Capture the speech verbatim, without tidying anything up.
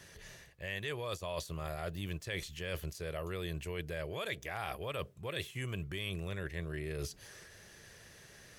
And it was awesome. I, I'd even text Jeff and said, I really enjoyed that. What a guy. What a what a human being Leonard Henry is.